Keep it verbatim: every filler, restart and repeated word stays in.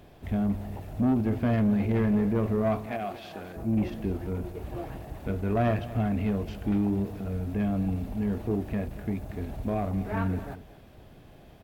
come, moved their family here, and they built a rock house uh, east of, uh, of the last Pine Hill School uh, down near Polecat Creek uh, bottom. And